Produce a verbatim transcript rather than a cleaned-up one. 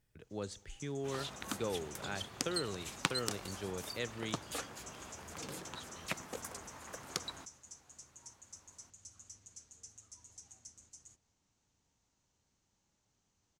was pure gold. I thoroughly, thoroughly enjoyed every